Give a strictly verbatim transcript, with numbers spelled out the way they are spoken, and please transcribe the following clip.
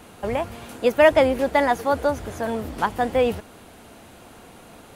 Y espero que disfruten las fotos, que son bastante diferentes.